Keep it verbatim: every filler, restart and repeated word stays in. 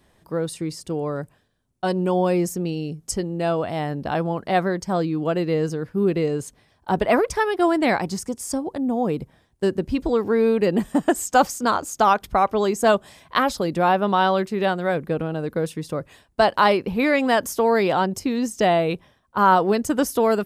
grocery store annoys me to no end. I won't ever tell you what it is or who it is. Uh, but every time I go in there, I just get so annoyed. The, the people are rude and stuff's not stocked properly. So, Ashley, drive a mile or two down the road, go to another grocery store. But I, hearing that story on Tuesday, uh, went to the store the